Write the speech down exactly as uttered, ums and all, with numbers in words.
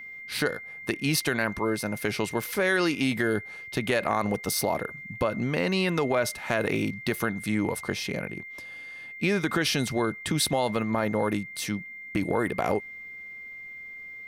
Sure, the Eastern emperors and officials were fairly eager to get on with the slaughter, but many in the West had a different view of Christianity. Either the Christians were too small of a minority to be worried about,